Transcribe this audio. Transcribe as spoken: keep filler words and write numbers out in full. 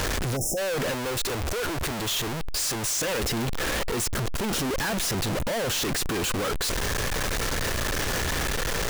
The third and most important condition, sincerity, is completely absent in all Shakespeare's works.